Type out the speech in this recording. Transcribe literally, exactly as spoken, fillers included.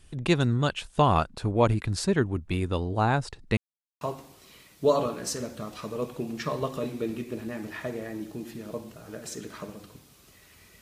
He had given much thought to what he considered would be the last day. وأقرأ الأسئلة بتاعت حضراتكم وإن شاء الله قريبا جدا هنعمل حاجة يعني يكون فيها رد على أسئلة حضراتكم.